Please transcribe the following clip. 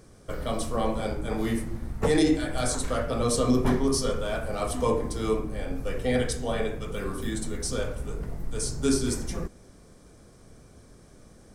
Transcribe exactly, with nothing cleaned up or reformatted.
that comes from, and, and we've, any, I suspect, I know some of the people that said that, and I've spoken to them, and they can't explain it, but they refuse to accept that this, this is the truth.